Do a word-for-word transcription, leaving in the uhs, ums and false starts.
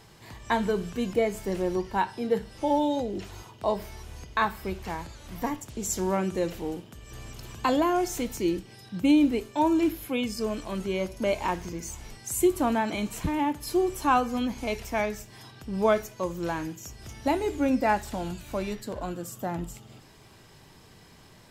and the biggest developer in the whole of Africa. That is Rendezvous. Alaro City, being the only free zone on the Ekpe axis, sits on an entire two thousand hectares worth of land. Let me bring that home for you to understand.